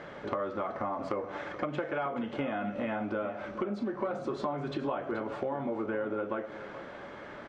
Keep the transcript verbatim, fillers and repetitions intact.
guitars dot com. So come check it out when you can, and uh, put in some requests of songs that you'd like. We have a forum over there that I'd like